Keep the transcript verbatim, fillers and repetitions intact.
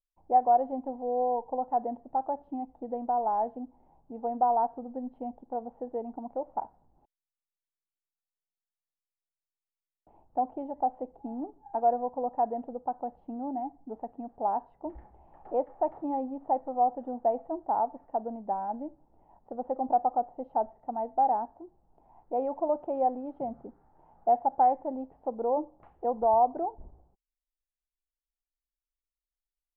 E agora, gente, eu vou colocar dentro do pacotinho aqui da embalagem e vou embalar tudo bonitinho aqui para vocês verem como que eu faço. Então aqui já tá sequinho, agora eu vou colocar dentro do pacotinho, né, do saquinho plástico. Esse saquinho aí sai por volta de uns dez centavos cada unidade. Se você comprar pacote fechado fica mais barato. E aí eu coloquei ali, gente, essa parte ali que sobrou, eu dobro.